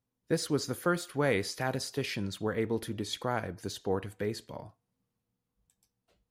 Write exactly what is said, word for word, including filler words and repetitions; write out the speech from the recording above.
This was the first way statisticians were able to describe the sport of baseball.